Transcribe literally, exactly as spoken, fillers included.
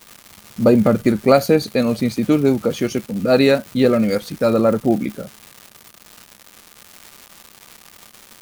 Va impartir classes en els instituts d'educació secundària i a la Universitat de la República.